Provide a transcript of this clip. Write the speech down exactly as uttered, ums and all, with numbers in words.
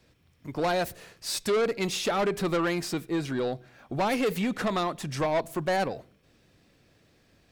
Goliath stood and shouted to the ranks of Israel, "Why have you come out to draw up for battle?"